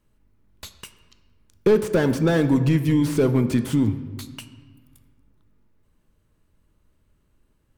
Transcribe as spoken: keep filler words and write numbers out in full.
eight times nine go give you seventy-two.